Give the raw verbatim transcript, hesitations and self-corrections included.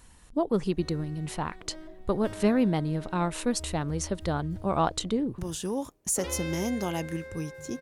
What will he be doing, in fact, but what very many of our first families have done or ought to do? Bonjour, cette semaine dans la bulle poétique,